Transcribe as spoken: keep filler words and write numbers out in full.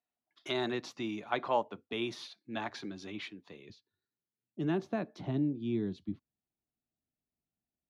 And it's the, I call it the base maximization phase. And that's that ten years before.